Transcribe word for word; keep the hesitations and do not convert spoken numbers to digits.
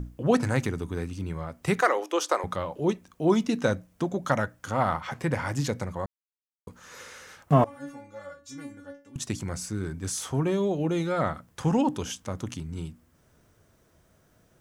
覚えてないけれど具体的には手から落としたのか置い、置いてたどこからか手で弾いちゃったのかあ iPhone が地面に向かって落ちてきます。でそれを俺が取ろうとした時に